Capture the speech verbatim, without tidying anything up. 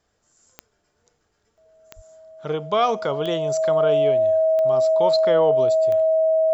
рыбалка в ленинском районе московской области